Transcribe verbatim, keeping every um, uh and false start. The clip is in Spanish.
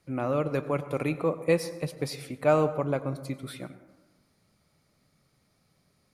El gobernador de Puerto Rico es especificado por la Constitución.